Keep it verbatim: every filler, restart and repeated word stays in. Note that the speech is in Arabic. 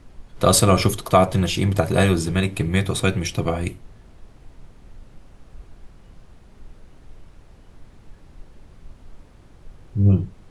انت اصلا لو شفت قطاعات الناشئين بتاعت الاهلي والزمالك كميه وسايط مش طبيعيه. مم.